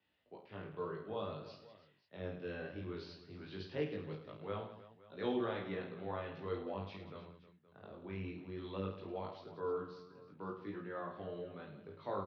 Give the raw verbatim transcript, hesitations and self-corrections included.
what kind of bird it was, and uh, he was he was just taken with them. Well, uh, the older I get, the more I enjoy watching them. Uh, we we love to watch the birds at the bird feeder near our home, and the carp